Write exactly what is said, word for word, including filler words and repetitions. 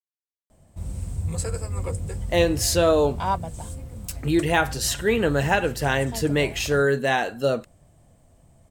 And so you'd have to screen them ahead of time to make sure that the